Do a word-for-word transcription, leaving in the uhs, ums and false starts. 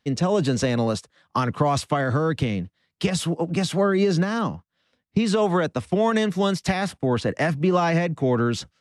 intelligence analyst on Crossfire Hurricane. Guess, guess where he is now? He's over at the Foreign Influence Task Force at F B I headquarters,